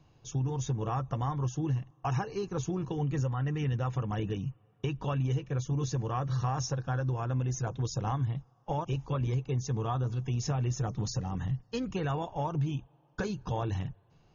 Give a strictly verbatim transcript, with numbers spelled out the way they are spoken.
रसूलों से मुराद तमाम रसूल हैं और हर एक रसूल को उनके जमाने में यह निदा फरमाई गई। एक कौल यह है कि रसूलों से मुराद खास सरकार दो आलम अलैहिस्सलातु वस्सलाम है और एक कौल यह है कि इनसे मुराद हजरत ईसा अलैहिस्सलातु वस्सलाम है। इनके अलावा और भी कई कौल हैं।